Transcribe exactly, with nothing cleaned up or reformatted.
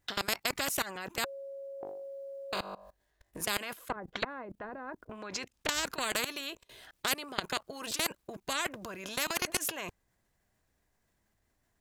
हांवें एका सांगात्या जाणें फाटल्या आयताराक म्हजी तांक वाडयली आनी म्हाका उर्जेन उपाट भरिल्लेवरी दिसलें.